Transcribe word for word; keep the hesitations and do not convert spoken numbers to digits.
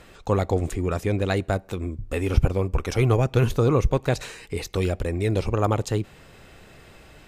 con la configuración del iPad. Pediros perdón porque soy novato en esto de los podcasts, estoy aprendiendo sobre la marcha y